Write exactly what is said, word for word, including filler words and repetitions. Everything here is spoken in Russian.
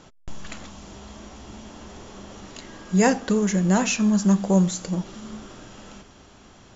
я тоже нашему знакомству